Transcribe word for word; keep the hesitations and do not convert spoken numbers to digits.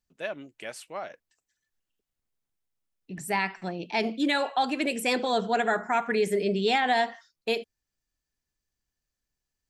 them, guess what? Exactly. And, you know, I'll give an example of one of our properties in Indiana. It